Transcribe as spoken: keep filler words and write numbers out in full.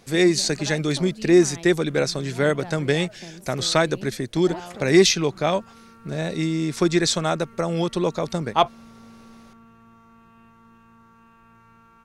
Fez isso aqui já em dois mil e treze, teve a liberação de verba também, está no site da prefeitura, para este local, né, e foi direcionada para um outro local também.